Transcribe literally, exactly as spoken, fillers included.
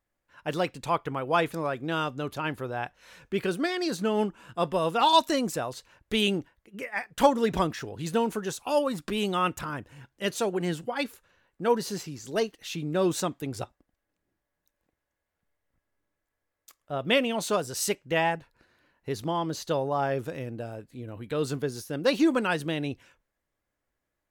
I'd like to talk to my wife, and they're like, no, no time for that. Because Manny is known, above all things else, being totally punctual. He's known for just always being on time. And so when his wife notices he's late, she knows something's up. Uh, Manny also has a sick dad. His mom is still alive, and, uh, you know, he goes and visits them. They humanize Manny